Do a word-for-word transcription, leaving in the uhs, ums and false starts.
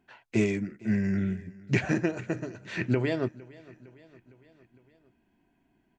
Eh, mm, lo voy a anotar.